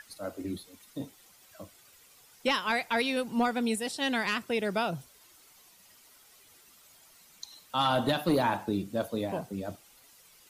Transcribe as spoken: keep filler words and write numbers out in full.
start producing. You know? Yeah. Are, are you more of a musician or athlete or both? Uh, definitely athlete. Definitely cool. athlete. I